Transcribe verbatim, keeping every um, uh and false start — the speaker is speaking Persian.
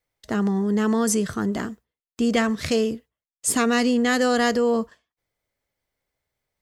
و نمازی خواندم. دیدم خیر، ثمری ندارد و